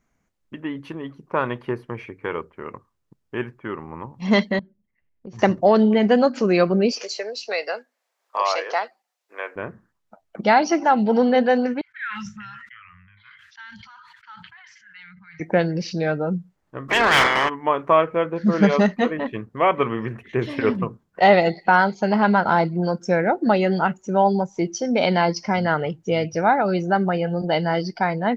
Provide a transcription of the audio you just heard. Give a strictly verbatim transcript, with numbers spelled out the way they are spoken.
Bir de içine iki tane kesme şeker atıyorum. Eritiyorum bunu. İşte o neden atılıyor? Bunu hiç düşünmüş müydün? O Hayır. şeker. Neden? Gerçekten bunun nedenini bilmiyor musun? Sen tat, tat versin diye mi koyduklarını düşünüyordun? Ya bilmiyorum. Bu tariflerde hep öyle yazdıkları için. Vardır bir bildikleri diyordum. Evet, ben seni hemen aydınlatıyorum. Mayanın aktive olması için bir enerji kaynağına ihtiyacı var. O yüzden mayanın da enerji kaynağı